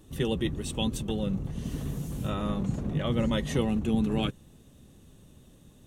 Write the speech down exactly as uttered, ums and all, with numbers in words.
feel a bit responsible, and um, you know, I've got to make sure I'm doing the right